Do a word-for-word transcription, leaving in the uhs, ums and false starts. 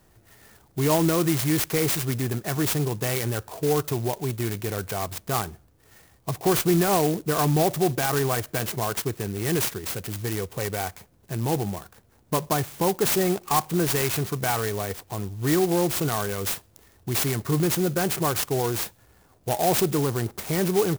We all know these use cases. We do them every single day, and they're core to what we do to get our jobs done. Of course, we know there are multiple battery life benchmarks within the industry, such as Video Playback and MobileMark. But by focusing optimization for battery life on real-world scenarios, we see improvements in the benchmark scores while also delivering tangible improvements